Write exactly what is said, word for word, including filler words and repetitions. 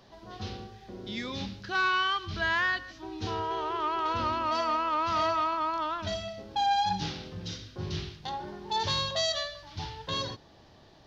you come back for more.